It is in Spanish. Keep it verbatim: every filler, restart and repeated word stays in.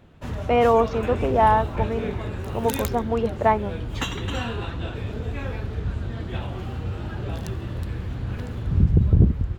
pero siento que ya comen como cosas muy extrañas.